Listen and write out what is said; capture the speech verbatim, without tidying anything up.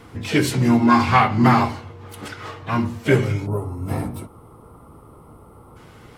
Kiss me on my hot mouth. I'm feeling romantic.